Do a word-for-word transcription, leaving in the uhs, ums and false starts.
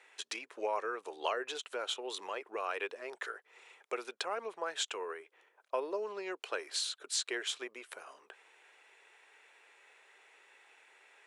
Deep water, the largest vessels might ride at anchor, but at the time of my story, a lonelier place could scarcely be found.